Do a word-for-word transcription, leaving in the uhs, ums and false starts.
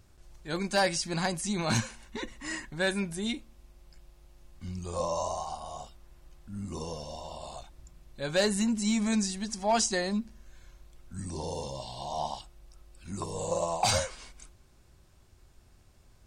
Ja, guten Tag, ich bin Heinz Simon. Wer sind Sie? La, la. Ja, wer sind Sie? Würden Sie sich bitte vorstellen? La, la.